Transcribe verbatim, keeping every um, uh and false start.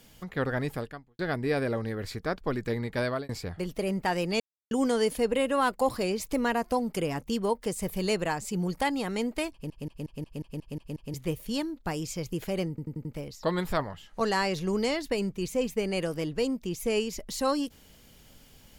que organiza el campus de Gandía de la Universitat Politécnica de Valencia. Del treinta de enero al uno de febrero acoge este maratón creativo que se celebra simultáneamente en, en, en, en, en, en, en de cien países diferentes. Comenzamos. Hola, es lunes veintiséis de enero del veintiséis. Soy